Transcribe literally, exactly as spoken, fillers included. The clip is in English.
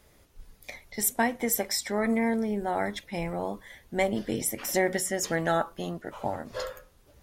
Despite this extraordinarily large payroll, many basic services were not being performed.